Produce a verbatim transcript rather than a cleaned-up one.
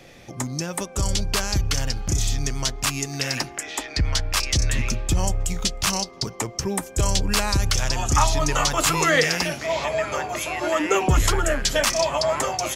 But we never gon' die, got ambition in my D N A. You can talk, you can talk, but the proof don't lie. Got ambition in my D N A. I want number three. I want number two of them. I want number